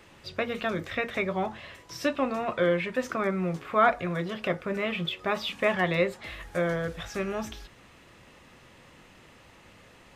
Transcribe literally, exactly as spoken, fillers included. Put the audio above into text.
Je suis pas quelqu'un de très très grand, cependant euh, je pèse quand même mon poids et on va dire qu'à poney je ne suis pas super à l'aise. Euh, personnellement ce qui